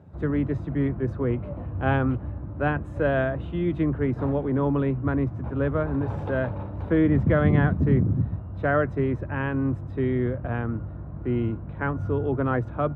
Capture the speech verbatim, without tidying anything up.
to redistribute this week. Um, that's a huge increase on what we normally manage to deliver, and this uh, food is going out to charities and to um, the council organised hub